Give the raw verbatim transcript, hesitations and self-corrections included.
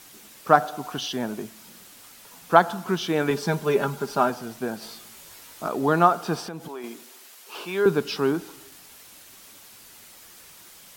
Practical Christianity. Practical Christianity simply emphasizes this. Uh, we're not to simply hear the truth